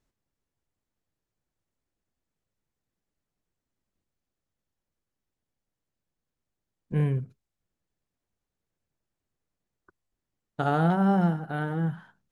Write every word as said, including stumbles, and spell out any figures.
Ừ. À. À.